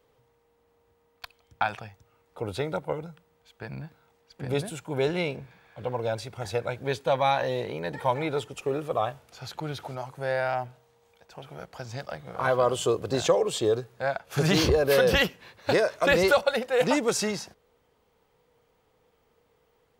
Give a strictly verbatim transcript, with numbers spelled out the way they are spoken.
Aldrig. Kunne du tænke dig at prøve det? Spændende. Spændende. Hvis du skulle vælge en, og der må du gerne sige prins Henrik, hvis der var øh, en af de kongelige, der skulle trylle for dig? Så skulle det sgu nok være... Jeg tror, det skulle være prins Henrik. Ej, hvor er du sød. For det er ja. sjovt, du siger det. Ja, fordi, fordi, at, øh, fordi her, det, det står lige der. Lige præcis.